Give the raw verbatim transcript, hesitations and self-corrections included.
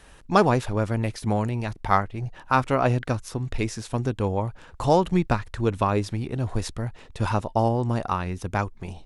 My wife, however, next morning at parting, after I had got some paces from the door, called me back to advise me in a whisper to have all my eyes about me.